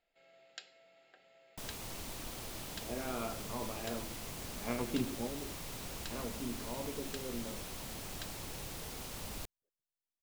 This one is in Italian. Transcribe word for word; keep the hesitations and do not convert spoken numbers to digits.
Era, no, ma era, era un film comico, era un film comico quello.